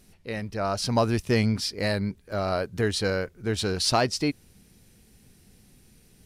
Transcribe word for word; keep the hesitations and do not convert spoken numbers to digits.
and uh, some other things. And uh, there's a there's a side state